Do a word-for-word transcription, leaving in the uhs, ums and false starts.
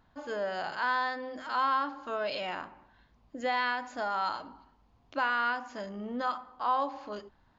an affair that button off